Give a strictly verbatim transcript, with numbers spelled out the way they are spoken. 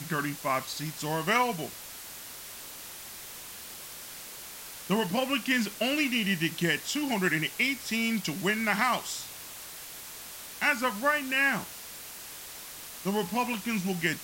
thirty-five seats are available. The Republicans only needed to get two hundred eighteen to win the House. As of right now, the Republicans will get